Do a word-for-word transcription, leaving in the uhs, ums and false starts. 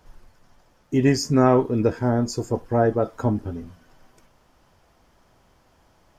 It is now in the hands of a private company.